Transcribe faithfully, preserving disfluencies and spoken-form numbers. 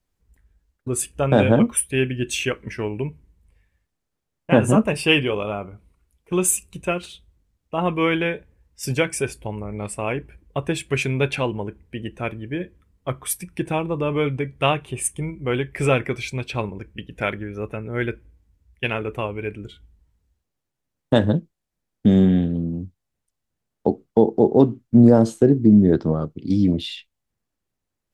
Klasikten Hı de hı. akustiğe bir geçiş yapmış oldum. Hı Yani hı. zaten şey diyorlar abi. Klasik gitar daha böyle sıcak ses tonlarına sahip. Ateş başında çalmalık bir gitar gibi. Akustik gitarda da böyle de- daha keskin, böyle kız arkadaşında çalmalık bir gitar gibi, zaten öyle genelde tabir edilir. Hı hı. Hmm. O, o, o, o nüansları bilmiyordum abi. İyiymiş.